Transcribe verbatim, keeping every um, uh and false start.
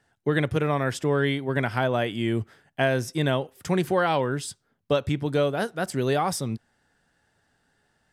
We're going to put it on our story. We're going to highlight you as, you know, twenty-four hours, but people go, that that's really awesome.